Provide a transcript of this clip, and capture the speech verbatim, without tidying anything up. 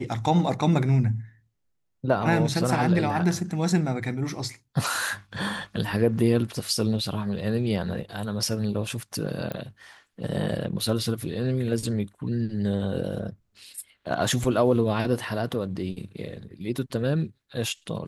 ارقام ارقام مجنونه. لا انا هو المسلسل بصراحة ال- عندي لو عدى ال- ست مواسم ما بكملوش اصلا. الحاجات دي هي اللي بتفصلني بصراحة من الانمي. يعني انا مثلا لو شفت آه، آه، مسلسل في الانمي لازم يكون آه، اشوفه الاول هو عدد حلقاته قد ايه. يعني لقيته تمام قشطة،